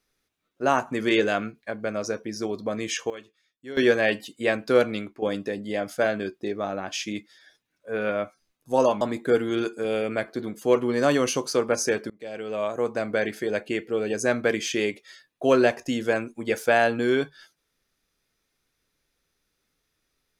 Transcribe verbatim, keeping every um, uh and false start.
látni vélem ebben az epizódban is, hogy jöjjön egy ilyen turning point, egy ilyen felnőtté válási ö, valami, ami körül ö, meg tudunk fordulni. Nagyon sokszor beszéltünk erről a Roddenberry féle képről, hogy az emberiség kollektíven ugye felnő,